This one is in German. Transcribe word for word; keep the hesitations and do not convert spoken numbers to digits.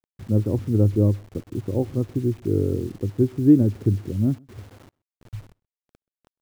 Da habe ich auch schon gedacht, ja, das ist auch natürlich, äh, das willst du sehen als Künstler, ne?